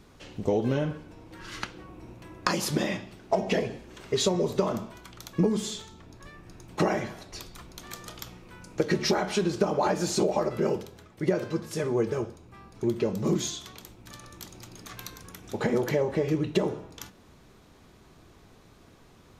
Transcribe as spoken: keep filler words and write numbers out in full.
Goldman? Iceman. Okay, it's almost done. Moose. Craft. The contraption is done. Why is this so hard to build? We got to put this everywhere though. Here we go, Moose. Okay, okay, okay, here we go.